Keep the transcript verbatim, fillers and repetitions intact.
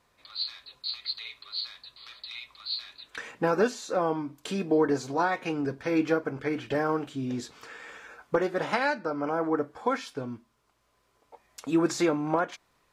Now this um, keyboard is lacking the page up and page down keys, but if it had them and I were to push them, you would see a much